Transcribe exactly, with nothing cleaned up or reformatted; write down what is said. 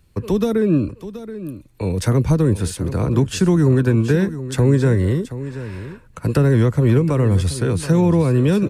또 다른 또 다른 어, 작은 파동이 있었습니다. 녹취록이 공개됐는데 정 의장이 간단하게 요약하면 이런 발언을 하셨어요. 세월호 아니면